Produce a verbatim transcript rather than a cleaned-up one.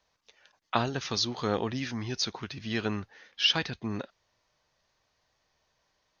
Alle Versuche, Oliven hier zu kultivieren, scheiterten.